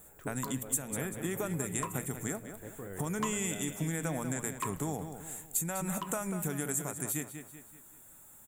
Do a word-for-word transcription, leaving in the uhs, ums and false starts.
라는 입장을 일관되게 밝혔고요. 권은희 이 국민의당 원내대표도 지난 합당 결렬에서 봤듯이